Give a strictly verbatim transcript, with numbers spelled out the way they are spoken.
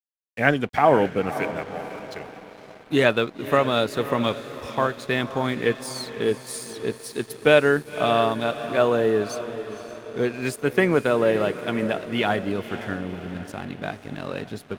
And I think the power will benefit in that moment too. Yeah, the from a so from a park standpoint, it's it's it's it's better. Um, L A is just the thing with L A. Like, I mean, the, the ideal for Turner would have been signing back in L A, just but